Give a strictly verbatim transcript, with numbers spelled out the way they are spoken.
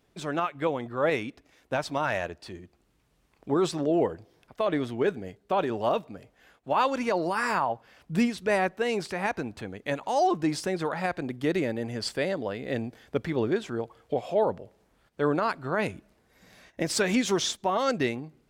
things are not going great, that's my attitude. Where's the Lord? I thought he was with me. I thought he loved me. Why would he allow these bad things to happen to me? And all of these things that were happening to Gideon and his family and the people of Israel were horrible. They were not great. And so he's responding